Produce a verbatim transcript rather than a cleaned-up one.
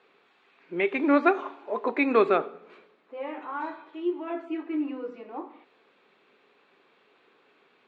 Making dosa or cooking dosa? There are three words you can use, you know.